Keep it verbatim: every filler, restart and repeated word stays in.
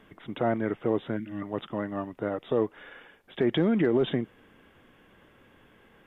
take some time there to fill us in on what's going on with that. So stay tuned. You're listening